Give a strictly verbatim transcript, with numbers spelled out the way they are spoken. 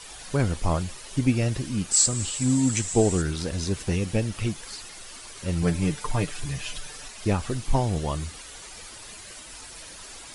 whereupon he began to eat some huge boulders as if they had been cakes, and when he had quite finished, he offered Paul one.